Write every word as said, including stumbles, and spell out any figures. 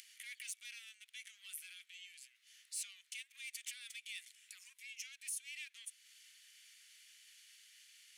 Crackers better than the bigger ones that I've been using. So, can't wait to try them again. I hope you enjoyed this video. Don't